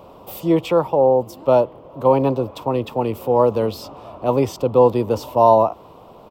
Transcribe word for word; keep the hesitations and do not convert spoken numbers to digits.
future holds, but going into twenty twenty-four, there's at least stability this fall.